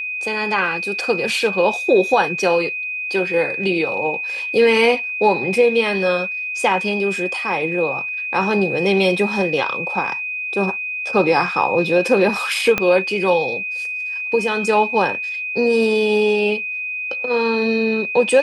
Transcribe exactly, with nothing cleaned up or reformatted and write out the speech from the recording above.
加拿大就特别适合互换交友，就是旅游，因为我们这面呢夏天就是太热，然后你们那面就很凉快，就特别好，我觉得特别适合这种互相交换。你，嗯，我觉得。